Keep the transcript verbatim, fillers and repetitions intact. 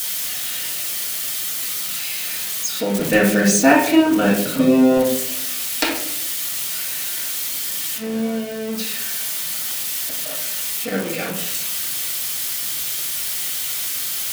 Hold it there for a second, let it cool. And here we go.